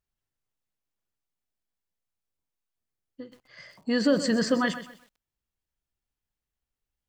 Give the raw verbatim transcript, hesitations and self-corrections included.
E os outros ainda são mais.